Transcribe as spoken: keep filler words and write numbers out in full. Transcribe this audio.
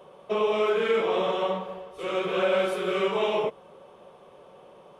se laisse devant.